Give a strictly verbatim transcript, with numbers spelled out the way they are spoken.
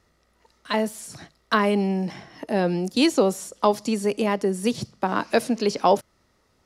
Als ein ähm, Jesus auf diese Erde sichtbar öffentlich auf